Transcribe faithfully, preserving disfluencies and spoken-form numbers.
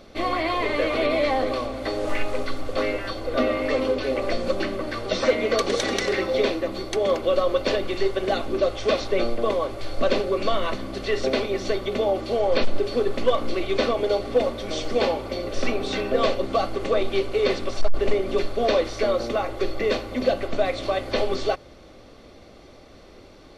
But I'ma tell you, living life without trust ain't fun. But who am I to disagree and say you're all wrong? To put it bluntly, you're coming on far too strong. It seems you know about the way it is, but something in your voice sounds like a dip. You got the facts right, almost like